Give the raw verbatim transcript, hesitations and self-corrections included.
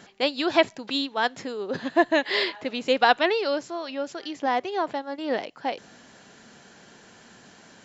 then you have to be one too to be safe but apparently you also you also is lah I think your family like quite